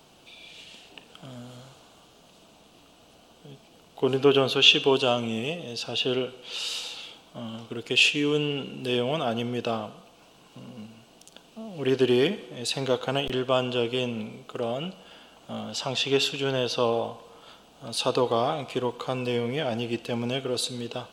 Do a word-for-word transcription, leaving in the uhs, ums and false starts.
고린도전서 십오 장이 사실 그렇게 쉬운 내용은 아닙니다. 우리들이 생각하는 일반적인 그런 상식의 수준에서 사도가 기록한 내용이 아니기 때문에 그렇습니다.